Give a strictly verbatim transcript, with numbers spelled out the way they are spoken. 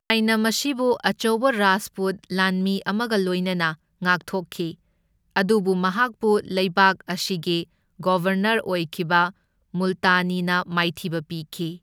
ꯂꯥꯏꯅ ꯃꯁꯤꯕꯨ ꯑꯆꯧꯕ ꯔꯥꯖꯄꯨꯠ ꯂꯥꯟꯃꯤ ꯑꯃꯒ ꯂꯣꯏꯅꯅ ꯉꯥꯛꯊꯣꯛꯈꯤ, ꯑꯗꯨꯕꯨ ꯃꯍꯥꯛꯄꯨ ꯂꯩꯕꯥꯛ ꯑꯁꯤꯒꯤ ꯒꯕꯔꯅꯔ ꯑꯣꯏꯈꯤꯕ ꯃꯨꯜꯇꯥꯅꯤꯅ ꯃꯥꯏꯊꯤꯕ ꯄꯤꯈꯤ꯫